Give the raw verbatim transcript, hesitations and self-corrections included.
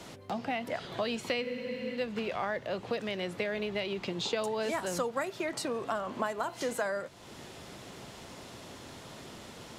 Okay. Yeah. Well, you say of the art equipment. Is there any that you can show us? Yeah. So right here to um, my left is our